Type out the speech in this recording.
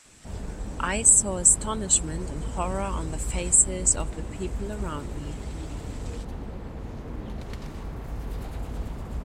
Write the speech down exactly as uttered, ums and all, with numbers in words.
I saw astonishment and horror on the faces of the people around me.